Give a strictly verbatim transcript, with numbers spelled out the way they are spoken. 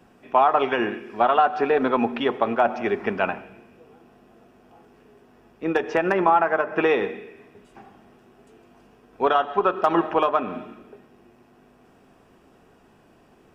பாடல்கள் வரலாற்றிலே மிக முக்கிய பங்காற்றி இருக்கின்றன. இந்த சென்னை மாநகரத்திலே ஒரு அற்புத தமிழ் புலவன்